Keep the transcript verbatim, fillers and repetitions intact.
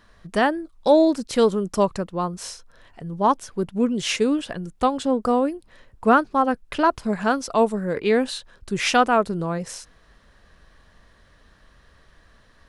Then all the children talked at once, and what with wooden shoes and the tongues all going, Grandmother clapped her hands over her ears to shut out the noise.